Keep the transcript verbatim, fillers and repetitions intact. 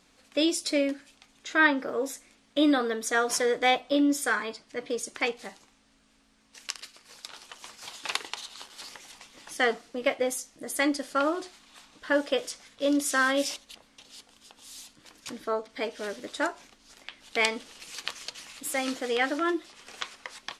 these two triangles in on themselves so that they're inside the piece of paper. So we get this, the centre fold, poke it inside and fold the paper over the top. Then the same for the other one,